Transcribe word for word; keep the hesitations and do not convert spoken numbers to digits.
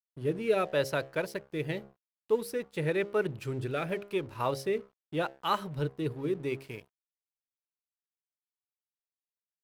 यदि आप ऐसा कर सकते हैं, तो उसे चेहरे पर झुंझलाहट के भाव से या आह भरते हुए देखें।